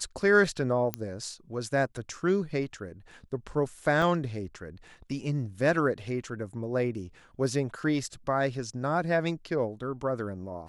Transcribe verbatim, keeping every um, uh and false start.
clearest in all this was that the true hatred, the profound hatred, the inveterate hatred of Milady was increased by his not having killed her brother-in-law.